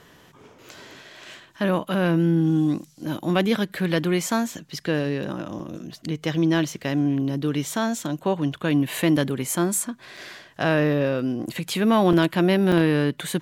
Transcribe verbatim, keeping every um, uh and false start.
Alors, euh, on va dire que l'adolescence, puisque euh, les terminales, c'est quand même une adolescence encore, ou en tout cas une fin d'adolescence. Euh, effectivement, on a quand même euh, tout ce